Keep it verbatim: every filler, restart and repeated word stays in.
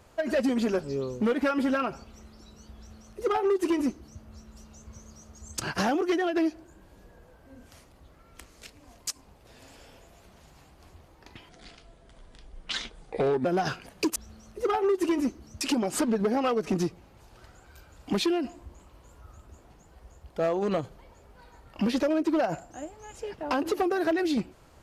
Ayo mishila. Nori kala mishila na. Iti ba lu tikinzi. Ah mur ke jana denge. Oh dala. Iti ba lu tikinzi. Tiki ma sabbe ba kana ga tikinzi. Mashilan. Tauna. Mashi tauna tikula. Ai mashi tauna. Anti fandar khalemshi.